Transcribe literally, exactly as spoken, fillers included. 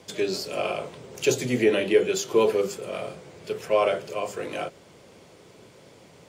Because uh, just to give you an idea of the scope of uh, the product offering, uh,